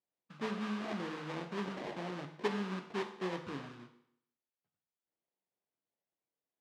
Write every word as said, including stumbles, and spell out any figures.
désignant les lois régissant la Communauté européenne.